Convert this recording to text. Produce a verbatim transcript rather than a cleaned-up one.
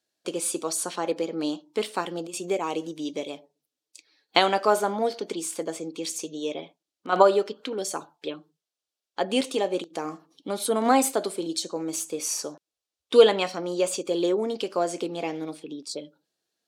che si possa fare per me per farmi desiderare di vivere. È una cosa molto triste da sentirsi dire, ma voglio che tu lo sappia. A dirti la verità, non sono mai stato felice con me stesso. Tu e la mia famiglia siete le uniche cose che mi rendono felice.